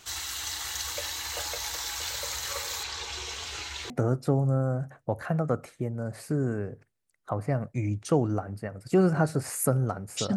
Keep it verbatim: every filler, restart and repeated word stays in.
德州呢，我看到的天呢是好像宇宙蓝这样子，就是它是深蓝色。